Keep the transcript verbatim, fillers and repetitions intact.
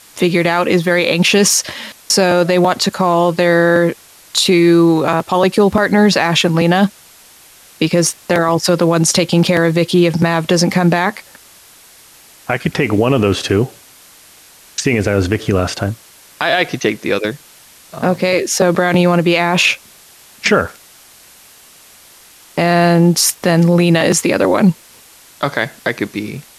figured out, is very anxious. So they want to call their two uh, polycule partners, Ash and Lena, because they're also the ones taking care of Vicky if Mav doesn't come back. I could take one of those two, seeing as I was Vicky last time. I, I could take the other. Um, okay, so Brownie, you want to be Ash? Sure. And then Lena is the other one. Okay, I could be